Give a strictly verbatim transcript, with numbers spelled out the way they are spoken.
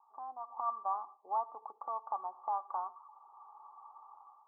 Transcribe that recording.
Kana kwamba watu kutoka Masaka